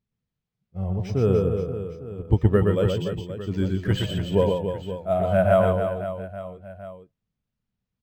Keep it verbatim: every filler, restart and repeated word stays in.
Uh, what's the, the Book of Revelation? Because there's a Christian as well. Uh, how, how, how